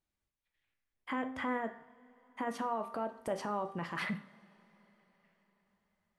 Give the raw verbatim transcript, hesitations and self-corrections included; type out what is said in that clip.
ถ้าถ้าถ้าชอบก็จะชอบนะคะ